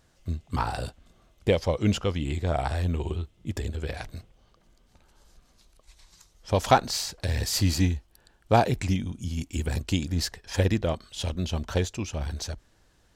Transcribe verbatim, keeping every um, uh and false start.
Meget. Derfor ønsker vi ikke at eje noget i denne verden. For Frans af Assisi var et liv i evangelisk fattigdom, sådan som Kristus og hans